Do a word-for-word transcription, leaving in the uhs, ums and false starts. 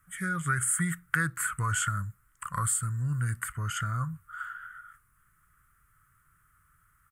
که رفیقت باشم، آسمونت باشم.